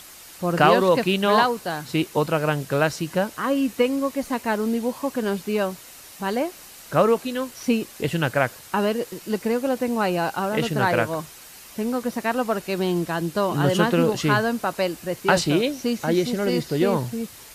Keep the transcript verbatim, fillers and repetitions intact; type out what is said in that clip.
Por Kaoru Dios, Okino, qué flauta. Sí, otra gran clásica. Ay, tengo que sacar un dibujo que nos dio, ¿vale? ¿Kaoru Okino? Sí. Es una crack. A ver, creo que lo tengo ahí, ahora es lo traigo. Tengo que sacarlo porque me encantó. Nosotros, Además, dibujado sí. en papel, precioso. ¿Ah, sí? Sí, sí, Ay, ese sí, no lo he visto sí, yo. Sí, sí.